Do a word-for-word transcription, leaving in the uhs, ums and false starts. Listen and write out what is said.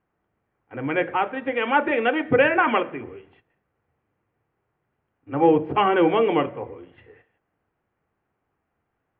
અને મને ખાતરી છે કે એમાંથી એક નવી પ્રેરણા મળતી હોય છે, નવો ઉત્સાહ અને ઉમંગ મળતો હોય છે.